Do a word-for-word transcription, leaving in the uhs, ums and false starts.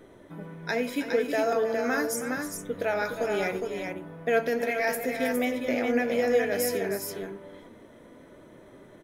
ha dificultado aún más, más tu trabajo diario, pero te entregaste fielmente a una vida de oración.